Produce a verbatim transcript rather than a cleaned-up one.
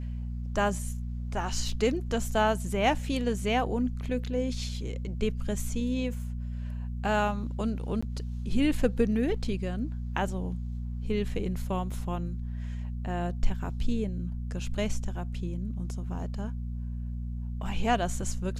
dass das stimmt, dass da sehr viele sehr unglücklich, depressiv ähm, und, und Hilfe benötigen, also Hilfe in Form von äh, Therapien, Gesprächstherapien und so weiter. Oh ja, das ist wirklich